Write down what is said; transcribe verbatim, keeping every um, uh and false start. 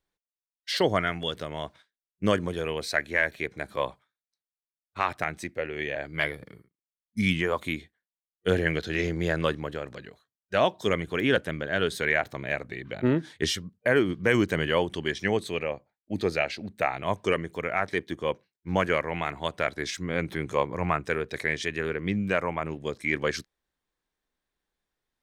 soha nem voltam a Nagy Magyarország jelképnek a hátán cipelője, meg így, aki örjöngött, hogy én milyen nagy magyar vagyok. De akkor, amikor életemben először jártam Erdélyben, hmm. és elő, beültem egy autóba, és nyolc óra utazás után, akkor, amikor átléptük a magyar-román határt, és mentünk a román területeken, és egyelőre minden románul volt kiírva, és